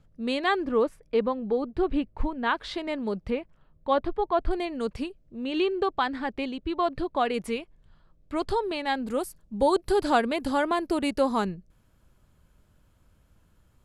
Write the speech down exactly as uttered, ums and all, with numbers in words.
Menandros এবং বৌদ্ধ ভিক্ষু নাগসেনের মধ্যে কথোপকথনের নথি মিলিন্দ পানহাতে লিপিবদ্ধ করে যে, প্রথম মেনান্দ্রোস বৌদ্ধধর্মে ধর্মান্তরিত হন।